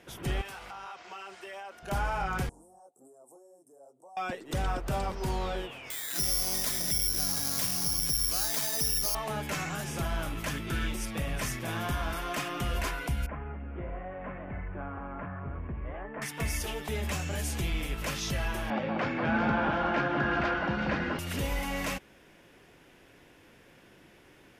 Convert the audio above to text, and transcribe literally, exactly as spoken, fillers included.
Не обман, детка. Нет, не выйдет бой, я домой. Твоя из золота, а замки из песка. Я не спасу тебя, прости, прощай, пока.